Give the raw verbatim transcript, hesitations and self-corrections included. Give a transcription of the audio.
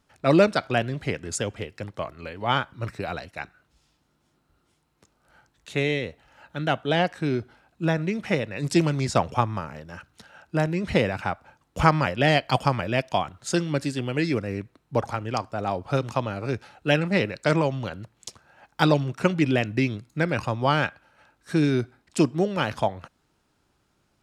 เราเริ่มจาก landing page หรือ sales page กันก่อนเลยว่ามันคืออะไรกันโอเคอันดับแรกคือ landing page เนี่ยจริงๆมันมีสองความหมายนะ landing page อะครับความหมายแรกเอาความหมายแรกก่อนซึ่งมันจริงๆมันไม่ได้อยู่ในบทความนี้หรอกแต่เราเพิ่มเข้ามาก็คือ landing page เนี่ยก็ลงเหมือนอารมณ์เครื่องบิน landing นั่นหมายความว่าคือจุดมุ่งหมายของ